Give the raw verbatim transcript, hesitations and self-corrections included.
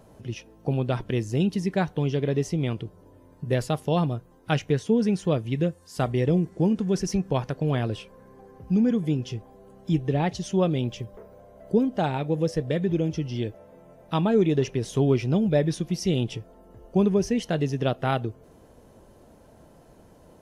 como dar presentes e cartões de agradecimento. Dessa forma, as pessoas em sua vida saberão quanto você se importa com elas. Número vinte. Hidrate sua mente. Quanta água você bebe durante o dia? A maioria das pessoas não bebe o suficiente. Quando você está desidratado,